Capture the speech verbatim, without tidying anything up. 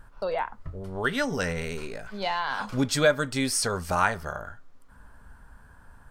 So yeah. Really? Yeah. Would you ever do Survivor?